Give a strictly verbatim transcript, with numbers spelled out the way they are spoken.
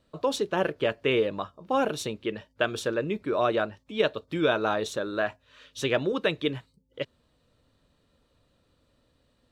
On tosi tärkeä teema, varsinkin tämmöiselle nykyajan tietotyöläiselle sekä muutenkin